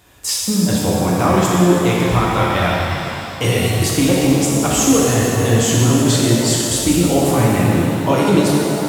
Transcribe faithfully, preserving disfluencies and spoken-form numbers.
Altså for på en dagligstue, ægtepar, der er, øh, spiller en absurd øh, psykologisk spil over for hinanden, og ikke mindst